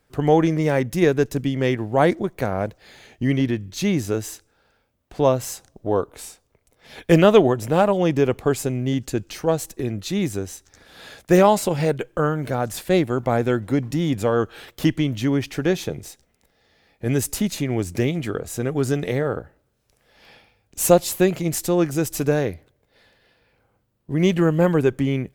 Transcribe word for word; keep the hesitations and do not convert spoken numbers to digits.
promoting the idea that to be made right with God, you needed Jesus plus works. In other words, not only did a person need to trust in Jesus, they also had to earn God's favor by their good deeds or keeping Jewish traditions. And this teaching was dangerous, and it was an error. Such thinking still exists today. We need to remember that being